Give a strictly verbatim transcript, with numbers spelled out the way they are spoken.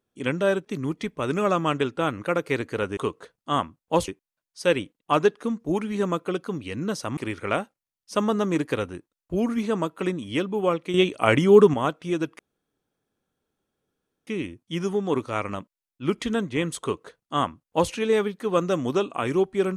இரண்டாயிரத்தி நூற்றி பதினேழாம் ஆண்டில்தான் கடக்க இருக்கிறது. குக்: ஆம். சரி, அதற்கும் பூர்வீக மக்களுக்கும் என்ன சமக்கிறீர்களா? சம்பந்தம் இருக்கிறது. பூர்வீக மக்களின் இயல்பு வாழ்க்கையை அடியோடு மாற்றியதற்கு இதுவும் ஒரு காரணம். லிeutenant ஜேம்ஸ் குக்: ஆம். ஆஸ்திரேலியாவிற்கு வந்த முதல் ஐரோப்பியர்